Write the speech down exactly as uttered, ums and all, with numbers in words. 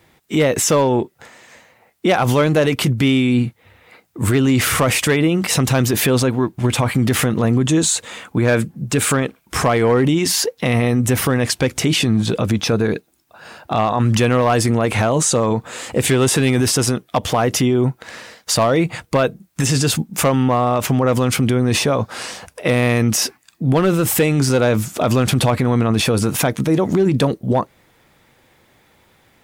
Yeah, so yeah, I've learned that it could be really frustrating. Sometimes it feels like we're we're talking different languages. We have different priorities and different expectations of each other. Uh, I'm generalizing like hell, so if you're listening and this doesn't apply to you, sorry, but this is just from uh, from what I've learned from doing this show. And one of the things that I've I've learned from talking to women on the show is that the fact that they don't really don't want